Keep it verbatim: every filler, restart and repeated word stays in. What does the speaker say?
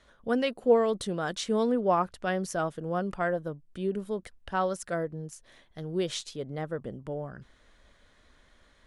When they quarreled too much, he only walked by himself in one part of the beautiful palace gardens and wished he had never been born.